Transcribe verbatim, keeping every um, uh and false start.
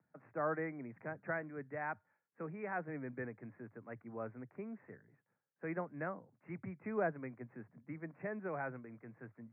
starting, and he's kind of trying to adapt. So he hasn't even been a consistent like he was in the King series. So you don't know. G P two hasn't been consistent. DiVincenzo hasn't been consistent.